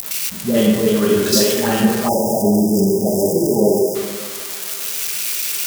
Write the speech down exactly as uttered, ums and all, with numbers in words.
Then we read the same kind of